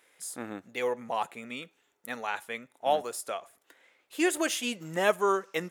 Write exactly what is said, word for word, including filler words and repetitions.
Mm-hmm. They were mocking me and laughing, all mm-hmm. this stuff. Here's what she never, and